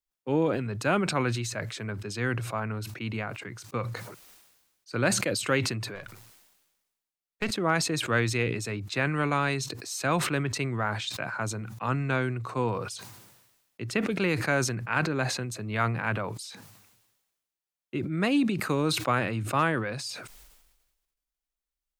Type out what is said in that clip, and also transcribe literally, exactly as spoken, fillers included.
or in the dermatology section of the Zero to Finals Pediatrics book. So let's get straight into it. Pityriasis rosea is a generalized, self-limiting rash that has an unknown cause. It typically occurs in adolescents and young adults. It may be caused by a virus